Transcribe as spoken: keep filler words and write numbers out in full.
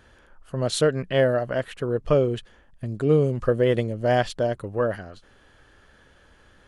from a certain air of extra repose and gloom pervading a vast stack of warehouses.